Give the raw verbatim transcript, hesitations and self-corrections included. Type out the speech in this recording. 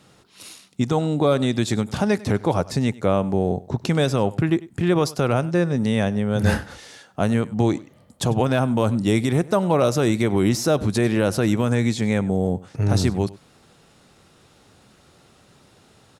이동관이도 지금 탄핵될 것 같으니까 뭐 국힘에서 필리, 필리버스터를 한다느니 아니면은 아니면 뭐 저번에 한번 얘기를 했던 거라서 이게 뭐 일사부재리라서 이번 회기 중에 뭐 음. 다시 못